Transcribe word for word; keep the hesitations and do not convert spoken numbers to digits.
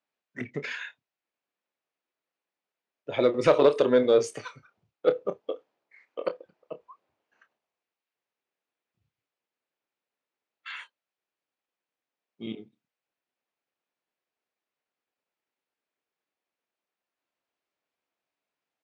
إحنا بناخد أكتر منه يا اسطى. إمم.